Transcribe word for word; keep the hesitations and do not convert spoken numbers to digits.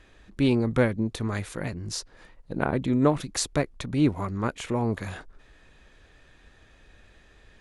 being a burden to my friends, and I do not expect to be one much longer.